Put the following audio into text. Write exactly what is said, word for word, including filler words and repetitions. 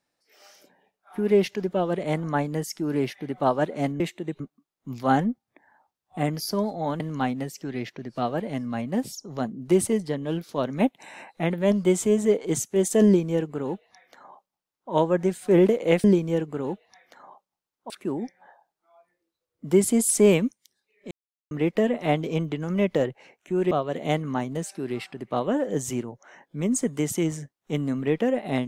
q raised to the power n minus q raised to the power n raised to the one, and so on, n minus q raised to the power n minus one. This is general format, and when this is a special linear group over the field F linear group of Q, this is same in numerator and in denominator q raised to the power n minus q raised to the power zero, means this is in numerator and